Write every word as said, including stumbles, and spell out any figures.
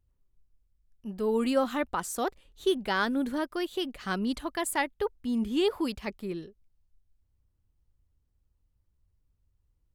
দৌৰি অহাৰ পাছত সি গা নোধোৱাকৈ সেই ঘামি থকা ছাৰ্টটো পিন্ধিয়েই শুই থাকিল।